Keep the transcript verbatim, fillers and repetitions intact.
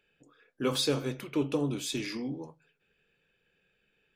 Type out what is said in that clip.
leur servait tout autant de séjour